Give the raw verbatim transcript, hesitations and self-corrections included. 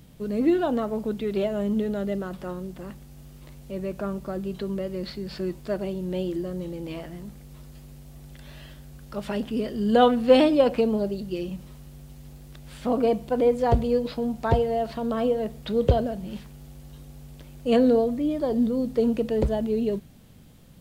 Una nuova cultura non è mai tanta. E perché anche di tumbare su tre mail non me ne erano. Che fai che la veglia che morì, fuori presa a Dio un paio verso mai tutta la notte. E allora dire, lui tem che presa a Dio io.